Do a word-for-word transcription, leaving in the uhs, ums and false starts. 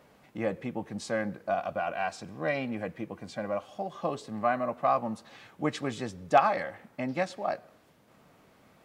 You had people concerned uh, about acid rain. You had people concerned about a whole host of environmental problems, which was just dire. And guess what?